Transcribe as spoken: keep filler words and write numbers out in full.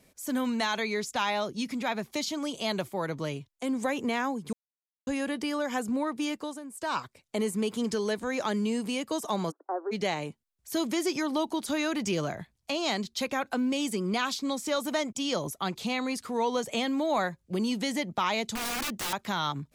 So no matter your style, you can drive efficiently and affordably. And right now, your Toyota dealer has more vehicles in stock and is making delivery on new vehicles almost every day. So visit your local Toyota dealer and check out amazing national sales event deals on Camrys, Corollas, and more when you visit buy a Toyota dot com.